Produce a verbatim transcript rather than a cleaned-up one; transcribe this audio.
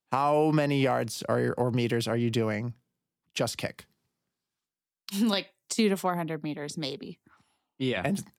How many yards are or meters are you doing? Just kick. Like two to four hundred meters, maybe. Yeah. And